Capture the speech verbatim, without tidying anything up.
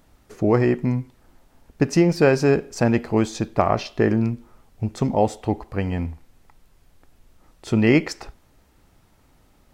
hervorheben bzw. seine Größe darstellen und zum Ausdruck bringen. Zunächst